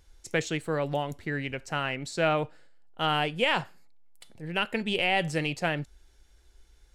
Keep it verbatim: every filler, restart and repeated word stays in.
especially for a long period of time. So, uh, yeah, there's not going to be ads anytime